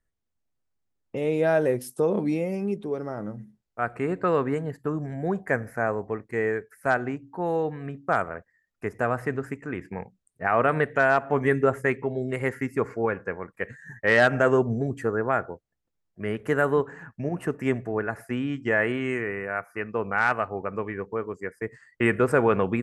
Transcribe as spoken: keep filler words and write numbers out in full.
Hey Alex, ¿todo bien? ¿Y tu hermano? Aquí todo bien, estoy muy cansado porque salí con mi padre que estaba haciendo ciclismo. Ahora me está poniendo a hacer como un ejercicio fuerte porque he andado mucho de vago. Me he quedado mucho tiempo en la silla ahí eh, haciendo nada, jugando videojuegos y así. Y entonces, bueno, vi